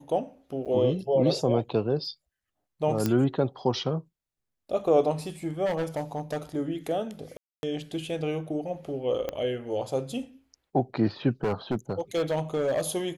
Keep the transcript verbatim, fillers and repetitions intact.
quand pour euh, Oui, pouvoir oui, la ça faire. m'intéresse. Donc, Euh, si le week-end prochain, D'accord, donc si tu veux, on reste en contact le week-end et je te tiendrai au courant pour euh, aller voir. Ça te dit? ok, super, super. Ok, donc euh, à ce week-end.